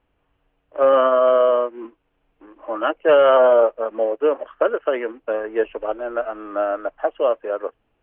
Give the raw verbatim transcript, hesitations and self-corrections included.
هناك مواضيع مختلفة يجب علينا أن نبحثها في هذا